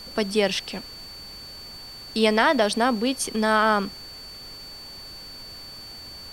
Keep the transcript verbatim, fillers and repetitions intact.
поддержки. И она должна быть на